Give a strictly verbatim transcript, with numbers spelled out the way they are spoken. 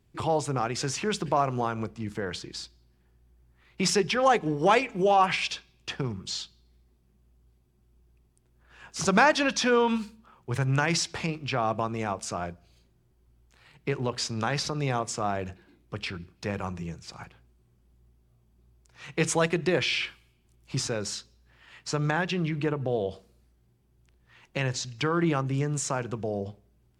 calls them out. He says, here's the bottom line with you Pharisees. He said, you're like whitewashed tombs. So imagine a tomb with a nice paint job on the outside. It looks nice on the outside, but you're dead on the inside. It's like a dish, he says. So imagine you get a bowl, and it's dirty on the inside of the bowl,